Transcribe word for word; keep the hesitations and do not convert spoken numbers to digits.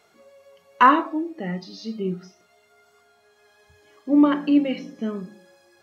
A vontade de Deus. Uma imersão